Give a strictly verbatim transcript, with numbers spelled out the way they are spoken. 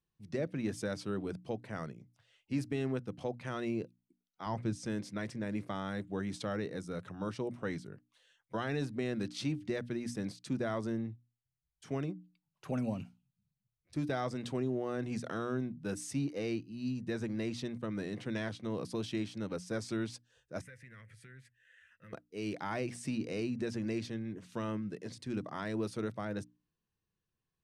deputy assessor with Polk County. He's been with the Polk County office since nineteen ninety-five, where he started as a commercial appraiser. Brian has been the chief deputy since two thousand twenty? twenty-one. two thousand twenty-one. He's earned the C A E designation from the International Association of Assessors, Assessing Officers, um, a I C A designation from the Institute of Iowa Certified